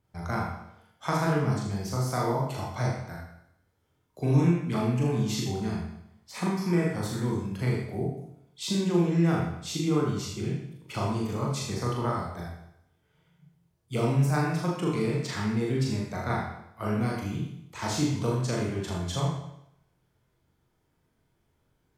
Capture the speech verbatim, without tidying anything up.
화살을 맞으면서 싸워 격파했다. 공은 명종 이십오 년 삼품의 벼슬로 은퇴했고 신종 일 년 십이월 이십일 병이 들어 집에서 돌아갔다. 영산 서쪽에 장례를 지냈다가 얼마 뒤 다시 무덤자리를 점쳐